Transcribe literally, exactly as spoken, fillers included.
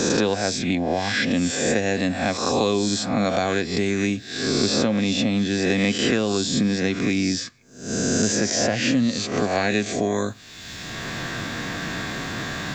still has to be washed and fed and have clothes hung about it daily. With so many changes, they may kill as soon as they please. The succession is provided for.